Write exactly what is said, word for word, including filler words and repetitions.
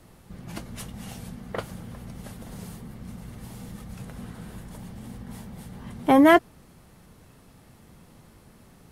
And that